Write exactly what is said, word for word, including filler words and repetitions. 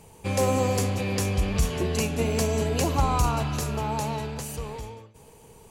Deep in your heart.